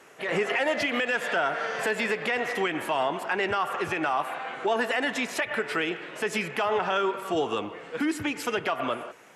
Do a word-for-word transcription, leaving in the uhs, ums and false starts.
His energy minister says he's against wind farms and enough is enough, while his energy secretary says he's gung-ho for them. Who speaks for the government?